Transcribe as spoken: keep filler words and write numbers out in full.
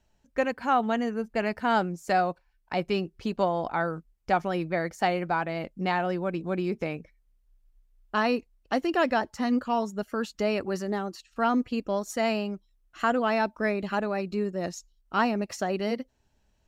it's going to come? When is this going to come? So I think people are definitely very excited about it. Natalie, what do you, what do you think? I I think I got ten calls the first day it was announced from people saying, how do I upgrade? How do I do this? I am excited.